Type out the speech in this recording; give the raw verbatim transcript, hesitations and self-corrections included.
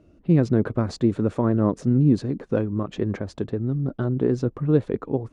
He has no capacity for the fine arts and music, though much interested in them, and is a prolific author.